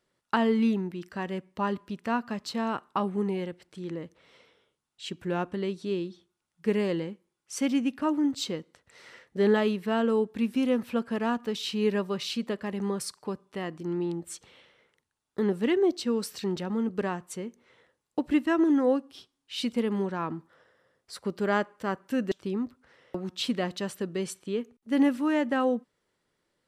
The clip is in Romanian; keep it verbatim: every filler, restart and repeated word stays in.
al limbii care palpita ca cea a unei reptile, și ploapele ei, grele, se ridicau încet, dând la iveală o privire înflăcărată și răvășită care mă scotea din minți. În vreme ce o strângeam în brațe, o priveam în ochi și tremuram, scuturat atât de timp a ucide această bestie de nevoia de a o